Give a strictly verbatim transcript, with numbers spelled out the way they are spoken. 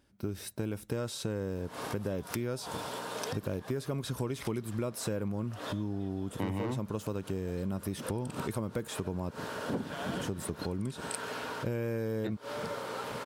της τελευταίας ε, πενταετίας, δεκαετίας. Είχαμε ξεχωρίσει πολύ τους Blood Sermon που κυκλοφόρησαν mm-hmm. πρόσφατα και ένα δίσκο. Είχαμε παίξει το κομμάτι της Στοκχόλμης. Ε,